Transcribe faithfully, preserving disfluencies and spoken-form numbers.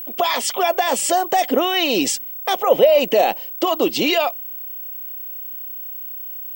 Páscoa da Santa Cruz. Aproveita! Todo dia